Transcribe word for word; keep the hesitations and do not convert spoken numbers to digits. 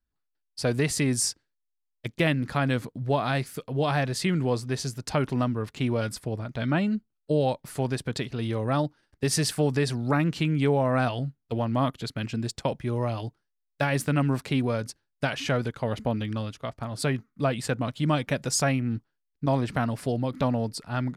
So this is, again, kind of what I th- what I had assumed was this is the total number of keywords for that domain or for this particular U R L. This is for this ranking U R L, the one Mark just mentioned, this top U R L. That is the number of keywords that show the corresponding knowledge graph panel. So like you said, Mark, you might get the same knowledge panel for McDonald's and,